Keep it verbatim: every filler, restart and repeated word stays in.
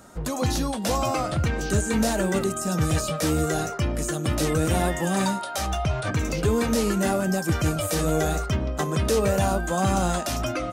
Do what you want. It doesn't matter what they tell me I should be like, cause I'ma do what I want. I'm doing me now and everything feel right. I'ma do what I want.